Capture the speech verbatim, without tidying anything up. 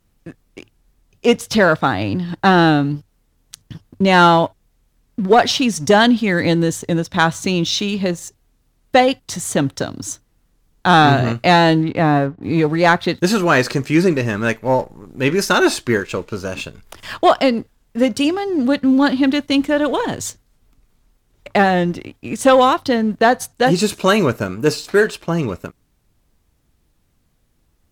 it's terrifying. Um, now, what she's done here in this in this past scene, she has faked symptoms. Uh, mm-hmm. and, uh, you know, reacted. This is why it's confusing to him. Like, well, maybe it's not a spiritual possession. Well, and the demon wouldn't want him to think that it was. And so often that's, that's... He's just playing with them. The spirit's playing with them.